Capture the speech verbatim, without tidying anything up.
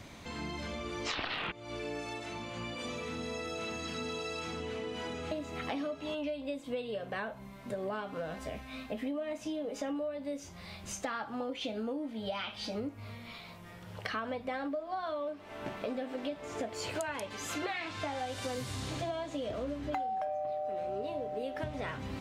I hope you enjoyed this video about the lava monster. If you want to see some more of this stop motion movie action, comment down below, and don't forget to subscribe, smash that like button, so you can always get all the videos when a new video comes out.